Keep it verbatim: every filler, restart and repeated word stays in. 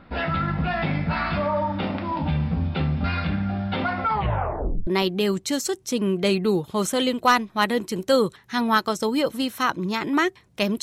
Này đều chưa xuất trình đầy đủ hồ sơ liên quan, hóa đơn chứng từ, hàng hóa có dấu hiệu vi phạm nhãn mác, kém